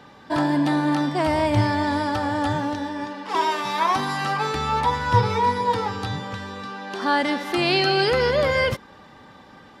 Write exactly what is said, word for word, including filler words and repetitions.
हर